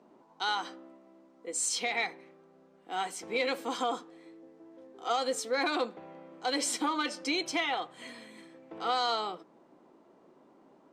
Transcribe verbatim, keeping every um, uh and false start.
Ah, oh, this chair. Oh, it's beautiful. Oh, this room. Oh, there's so much detail. Oh.